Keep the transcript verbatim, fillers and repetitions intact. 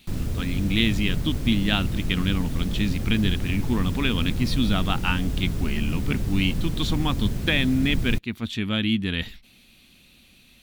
agli inglesi e a tutti gli altri che non erano francesi prendere per il culo Napoleone, che si usava anche quello, per cui tutto sommato tenne perché faceva ridere.